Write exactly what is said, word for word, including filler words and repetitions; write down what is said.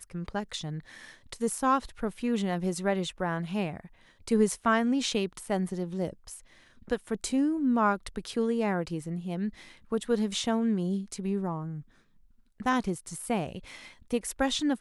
complexion, to the soft profusion of his reddish-brown hair, to his finely shaped sensitive lips, but for two marked peculiarities in him which would have shown me to be wrong. That is to say, the expression of